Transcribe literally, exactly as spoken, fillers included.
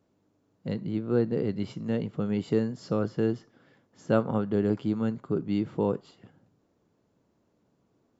and even the additional information sources some of the document could be forged